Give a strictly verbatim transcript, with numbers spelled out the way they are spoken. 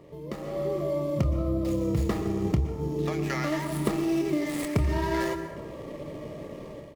Sunshine.